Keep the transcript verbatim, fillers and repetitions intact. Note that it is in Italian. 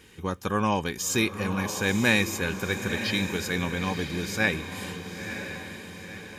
quattro nove, se è un sms al tre tre cinque sei nove nove due sei.